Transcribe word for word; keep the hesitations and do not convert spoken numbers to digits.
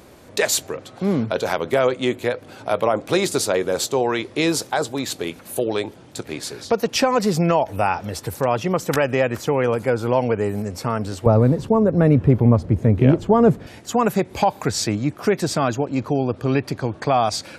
desperate mm. uh, to have a go at UKIP, uh, but I'm pleased to say their story is, as we speak, falling to pieces. But the charge is not that, Mister Farage. You must have read the editorial that goes along with it in the Times as well, and it's one that many people must be thinking. Yeah. It's one of, it's one of hypocrisy. You criticise what you call the political class